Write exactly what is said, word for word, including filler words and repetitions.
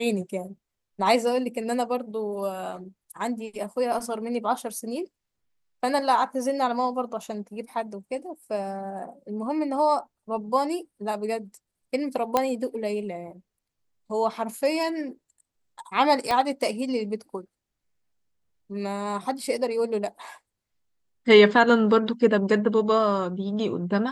عينك يعني. انا عايزه اقول لك ان انا برضو آه، عندي اخويا اصغر مني بعشر سنين. فانا اللي قعدت ازن على ماما برضو عشان تجيب حد وكده. فالمهم ان هو رباني، لا بجد كلمه رباني دي قليله يعني. هو حرفيا عمل اعاده تاهيل للبيت كله، ما حدش يقدر يقول له لا. هي فعلا برضو كده بجد، بابا بيجي قدامها